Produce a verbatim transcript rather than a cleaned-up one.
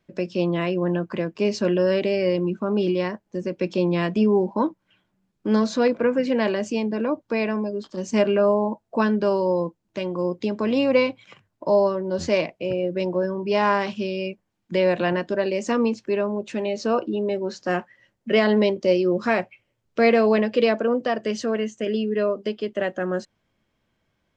pequeña y bueno, creo que eso lo heredé de mi familia. Desde pequeña dibujo. No soy profesional haciéndolo, pero me gusta hacerlo cuando tengo tiempo libre o no sé, eh, vengo de un viaje, de ver la naturaleza, me inspiro mucho en eso y me gusta realmente dibujar. Pero bueno, quería preguntarte sobre este libro, de qué trata más.